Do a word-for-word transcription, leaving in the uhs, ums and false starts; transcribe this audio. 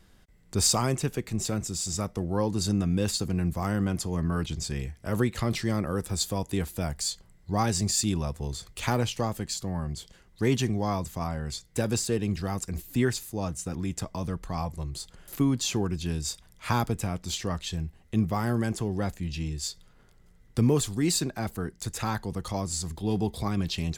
The scientific consensus is that the world is in the midst of an environmental emergency. Every country on Earth has felt the effects: rising sea levels, catastrophic storms, raging wildfires, devastating droughts, and fierce floods that lead to other problems. Food shortages, habitat destruction, environmental refugees. The most recent effort to tackle the causes of global climate change